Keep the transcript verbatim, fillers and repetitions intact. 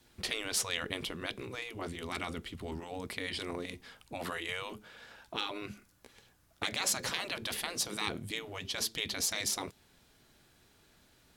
continuously or intermittently, whether you let other people rule occasionally over you. Um, I guess a kind of defense of that view would just be to say something